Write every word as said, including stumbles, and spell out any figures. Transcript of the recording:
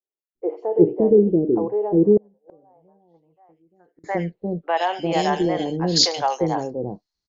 Eztabaidari aurrerantzean nola eman zen Barandiaranen azken galdera.